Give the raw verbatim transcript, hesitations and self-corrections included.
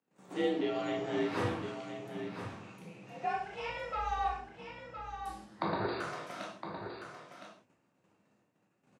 Didn't do anything. Didn't do anything. I got the cannonball! Cannonball!